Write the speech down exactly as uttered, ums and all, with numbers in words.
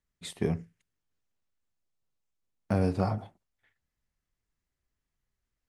istiyorum. Evet abi.